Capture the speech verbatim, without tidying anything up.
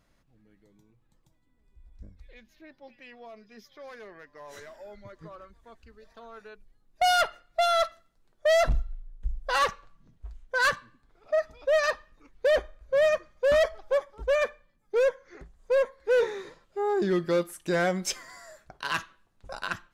Omega Lul. It's Triple T one Destroyer Regalia. Oh my god, I'm fucking retarded. You got scammed.